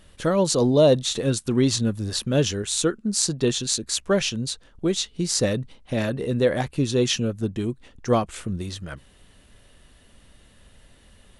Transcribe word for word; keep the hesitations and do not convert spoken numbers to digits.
Charles alleged as the reason of this measure certain seditious expressions which, he said, had, in their accusation of the Duke, dropped from these members.